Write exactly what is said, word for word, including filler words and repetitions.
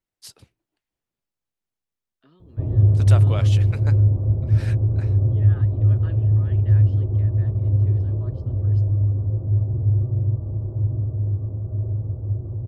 Oh man, it's a tough um, question. Yeah, you know what? I'm trying to actually get back into because I watched the first.